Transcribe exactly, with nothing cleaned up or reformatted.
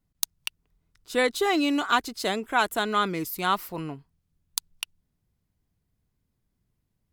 Kyerɛkyerɛni no akyekyɛ nkrataa no ama asuafo no.